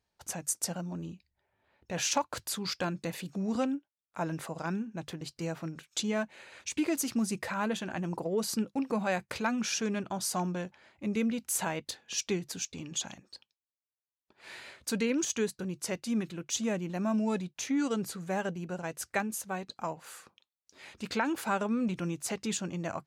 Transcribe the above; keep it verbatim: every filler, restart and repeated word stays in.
Hochzeitszeremonie. Der Schockzustand der Figuren, allen voran natürlich der von Lucia, spiegelt sich musikalisch in einem großen, ungeheuer klangschönen Ensemble, in dem die Zeit stillzustehen scheint. Zudem stößt Donizetti mit Lucia di Lammermoor die Türen zu Verdi bereits ganz weit auf. Die Klangfarben, die Donizetti schon in der